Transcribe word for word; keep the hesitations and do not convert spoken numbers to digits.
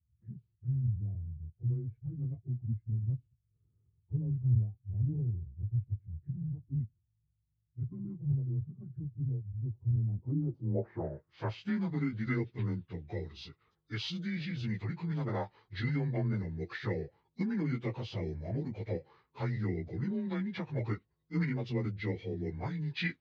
現在で小林大河がお送りしております。この時間は守ろう私たちのきれいな海。エフエム 横浜では世界共通の持続可能な開発目標サステイナブルディベロップメントゴールズ エスディージーズ に取り組みながらじゅうよんばんめの目標海の豊かさを守ること海洋ゴミ問題に着目。海にまつわる情報を毎日